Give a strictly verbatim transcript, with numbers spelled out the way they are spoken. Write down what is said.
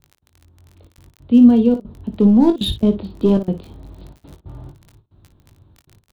Ты мое, а ты можешь это сделать?